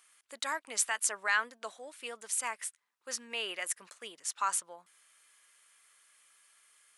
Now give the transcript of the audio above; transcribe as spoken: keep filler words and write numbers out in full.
The darkness that surrounded the whole field of sex was made as complete as possible.